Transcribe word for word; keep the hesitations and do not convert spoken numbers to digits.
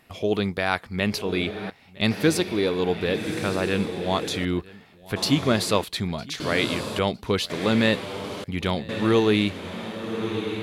holding back mentally and physically a little bit because I didn't want to fatigue myself too much, right? You don't push the limit. You don't really